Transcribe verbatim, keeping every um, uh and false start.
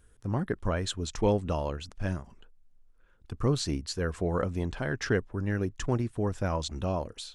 The market price was twelve dollars the pound. The proceeds, therefore, of the entire trip were nearly twenty-four thousand dollars.